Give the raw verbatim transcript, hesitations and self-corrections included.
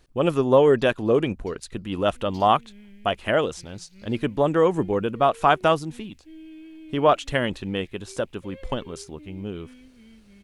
One of the lower deck loading ports could be left unlocked by carelessness, and he could blunder overboard at about five thousand feet. He watched Harrington make a deceptively pointless-looking move.